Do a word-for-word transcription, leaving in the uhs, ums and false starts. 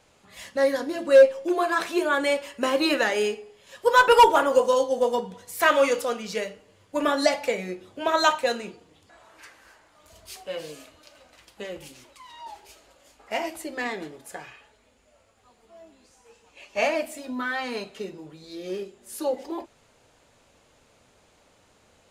Na ina miwe umana hirane marivae. Uma pego guano go go go go samo yo ton dije. Uma leke, uma lake ni. Hey. Hey. Eti manuta. Eti mae kenurie. So